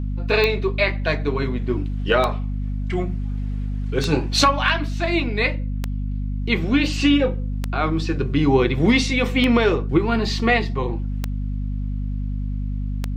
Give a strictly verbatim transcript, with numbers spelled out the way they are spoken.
train to act like the way we do. Yeah. True. Listen. So I'm saying, ne, if we see a, I almost said the B word. If we see a female, we wanna smash, bro.